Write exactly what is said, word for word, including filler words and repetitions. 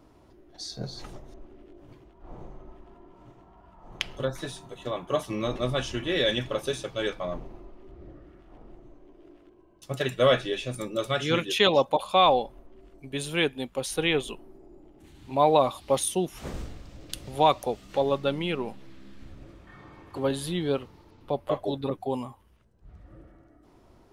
СС. В процессе по хилам. Просто назначь людей, и они в процессе обновят по нам. Смотрите, давайте, я сейчас назначу... Юрчела по хау. Безвредный по срезу. Малах по суфу. Вако по ладомиру. Квазивер по пуку дракона.